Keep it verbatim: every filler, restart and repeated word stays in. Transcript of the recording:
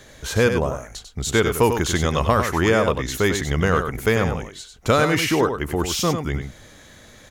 Headlines, instead of focusing on the harsh realities facing American families. Time is short before something